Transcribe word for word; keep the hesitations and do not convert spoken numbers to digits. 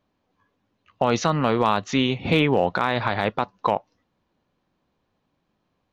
外甥女話知希和街係喺北角